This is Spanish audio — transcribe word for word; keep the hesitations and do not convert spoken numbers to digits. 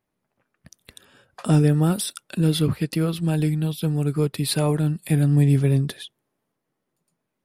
Además, los objetivos malignos de Morgoth y Sauron eran muy diferentes.